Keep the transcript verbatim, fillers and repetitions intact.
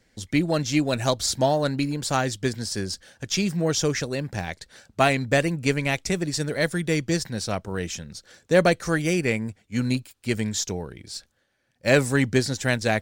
B one G one helps small and medium-sized businesses achieve more social impact by embedding giving activities in their everyday business operations, thereby creating unique giving stories. Every business transaction